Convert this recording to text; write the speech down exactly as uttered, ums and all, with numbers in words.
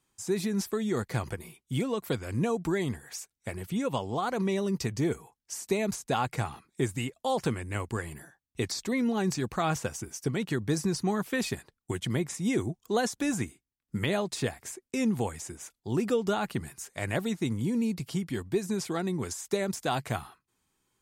Decisions for your company. You look for the no-brainers. And if you have a lot of mailing to do, Stamps dot com is the ultimate no-brainer. It streamlines your processes to make your business more efficient, which makes you less busy. Mail checks, invoices, legal documents, and everything you need to keep your business running with Stamps dot com.